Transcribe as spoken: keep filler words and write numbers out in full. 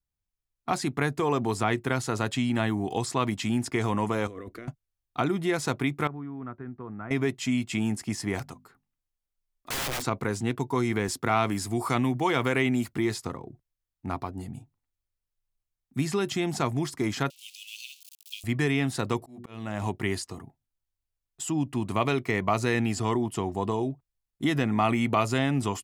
Asi preto, lebo zajtra sa začínajú oslavy čínskeho nového roka a ľudia sa pripravujú na tento najväčší čínsky sviatok. A sa pre znepokojivé správy z Wuhanu boja verejných priestorov. Napadne mi. Vyzlečiem sa v mužskej šatni, vyberiem sa do kúpeľného priestoru. Sú tu dva veľké bazény s horúcou vodou, jeden malý bazén so